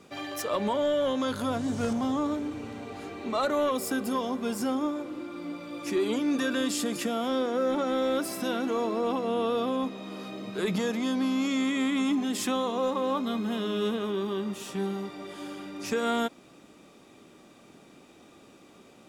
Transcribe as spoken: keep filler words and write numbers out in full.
تمام قلب من مرا صدا بزن که این دل شکسته را به گریه می نشانم امشب که